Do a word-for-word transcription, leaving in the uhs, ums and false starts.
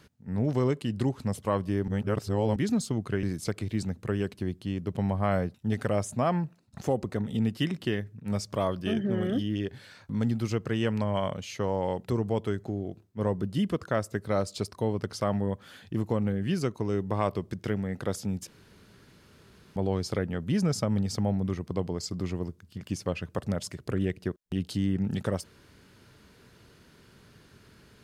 Ну, великий друг, насправді, медіарсеолом бізнесу в Україні, всяких різних проєктів, які допомагають якраз нам, ФОПикам, і не тільки, насправді. Uh-huh. Ну, і мені дуже приємно, що ту роботу, яку робить Дій подкаст, якраз частково так само і виконує Віза, коли багато підтримує якраз ініціатив малого і середнього бізнесу. Мені самому дуже подобалася дуже велика кількість ваших партнерських проєктів, які якраз